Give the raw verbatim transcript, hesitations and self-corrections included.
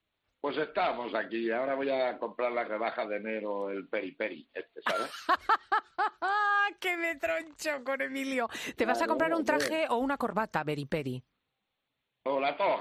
Pues estamos aquí. Ahora voy a comprar la rebaja de enero, el peri peri, este, ¿sabes? ¡Que me troncho con Emilio! ¿Te claro, vas a comprar un traje o una corbata, peri peri? O la toga.